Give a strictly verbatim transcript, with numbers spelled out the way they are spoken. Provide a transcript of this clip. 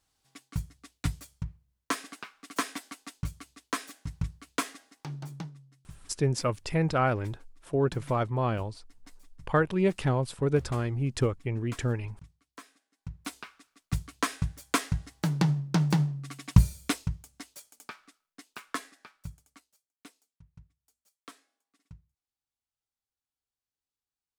Distance of Tent Island, four to five miles, partly accounts for the time he took in returning.